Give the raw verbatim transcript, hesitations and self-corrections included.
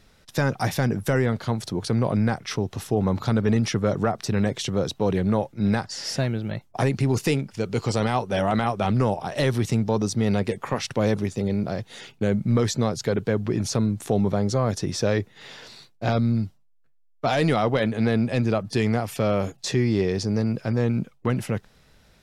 found I found it very uncomfortable because I'm not a natural performer. I'm kind of an introvert wrapped in an extrovert's body. I'm not nat- same as me. I think people think that because I'm out there, I'm out there. I'm not. I, everything bothers me, and I get crushed by everything. And I, you know, most nights go to bed in some form of anxiety. So, um, but anyway, I went and then ended up doing that for two years, and then and then went for a